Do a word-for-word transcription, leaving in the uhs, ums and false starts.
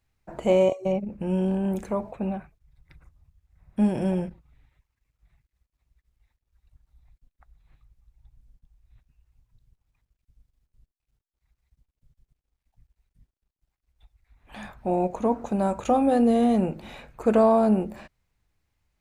대, 음, 그렇구나. 음, 음. 어, 그렇구나. 그러면은 그런